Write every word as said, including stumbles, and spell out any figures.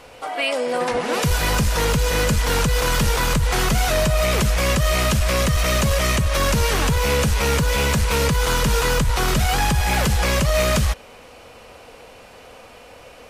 Be alone.